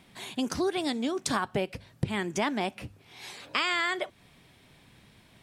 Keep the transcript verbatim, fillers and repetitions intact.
including a new topic, pandemic, and